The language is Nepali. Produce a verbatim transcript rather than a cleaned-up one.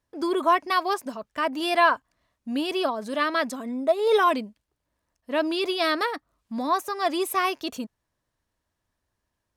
दुर्घटनावश धक्का दिएर मेरी हजुरआमा झन्डै लडिन् र मेरी आमा मसँग रिसाएकी थिइन्।